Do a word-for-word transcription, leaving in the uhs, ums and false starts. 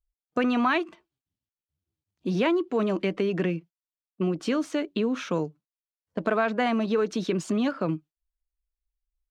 Понимает? Я не понял этой игры. Смутился и ушел. Сопровождаемый его тихим смехом,